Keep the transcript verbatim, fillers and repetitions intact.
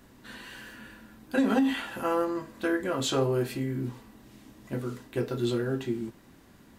Anyway, um, there you go. So if you ever get the desire to